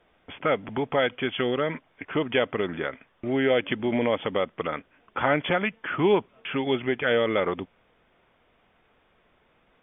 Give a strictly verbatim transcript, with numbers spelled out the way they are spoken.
bu paytgacha ham ko'p gapirilgan. Bu yoki bu munosabat bilan qanchalik ko'p shu o'zbek ayollari